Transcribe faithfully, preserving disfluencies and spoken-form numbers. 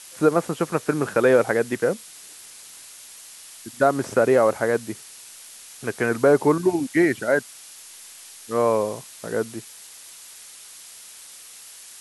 زي مثلا شفنا في فيلم الخلية والحاجات دي، فاهم؟ الدعم السريع والحاجات دي. لكن الباقي كله جيش عادي. اه الحاجات دي.